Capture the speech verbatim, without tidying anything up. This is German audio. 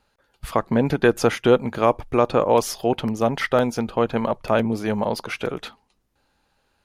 Fragmente der zerstörten Grabplatte aus rotem Sandstein sind heute im Abteimuseum ausgestellt.